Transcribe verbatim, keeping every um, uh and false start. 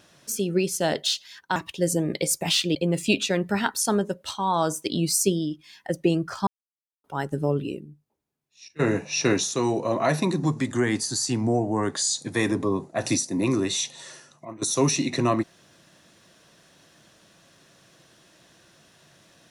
see research capitalism, especially in the future, and perhaps some of the paths that you see as being carved by the volume? Sure, sure. So uh, I think it would be great to see more works available, at least in English, on the socioeconomic